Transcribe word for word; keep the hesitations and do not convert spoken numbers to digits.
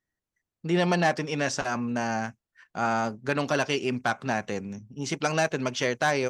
hindi naman natin inasam na uh, ganong kalaki impact natin. Isip lang natin, mag-share tayo,